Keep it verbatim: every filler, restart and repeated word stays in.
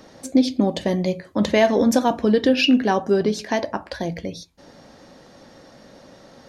ist nicht notwendig und wäre unserer politischen Glaubwürdigkeit abträglich.